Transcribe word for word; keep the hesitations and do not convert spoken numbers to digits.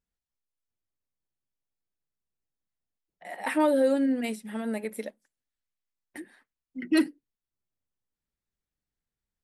احمد هارون ماشي، محمد نجاتي لا.